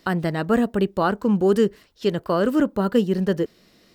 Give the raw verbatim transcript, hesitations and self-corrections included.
அந்த நபர் அப்படிப் பார்க்கும்போது எனக்கு அருவருப்பாக இருந்தது.